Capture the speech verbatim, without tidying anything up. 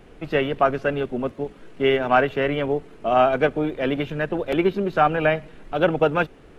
चाहिए पाकिस्तानी हुकूमत को कि हमारे शहरी हैं वो आ, अगर कोई एलिगेशन है तो वो एलिगेशन भी सामने लाएं। अगर मुकदमा